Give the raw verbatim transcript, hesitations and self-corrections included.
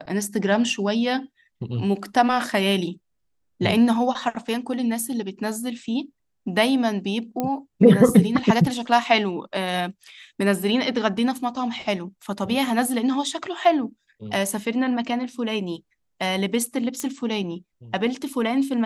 انستجرام شوية م- مجتمع خيالي، م- لان هو حرفيا كل الناس اللي بتنزل فيه دايما بيبقوا منزلين الحاجات اللي شكلها حلو، آه منزلين اتغدينا في مطعم حلو، فطبيعي هنزل لان هو شكله حلو. م- آه سافرنا المكان الفلاني، آه لبست اللبس الفلاني، م- قابلت فلان في